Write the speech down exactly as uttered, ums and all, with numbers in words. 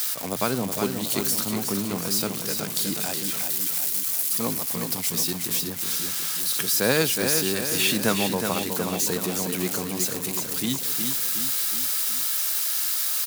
On va parler d'un produit qui est extrêmement connu dans la sub data qui est A I. Dans un premier temps, je vais essayer de définir ce que c'est. Je vais essayer évidemment d'en parler, comment ça a été vendu et comment ça a été compris.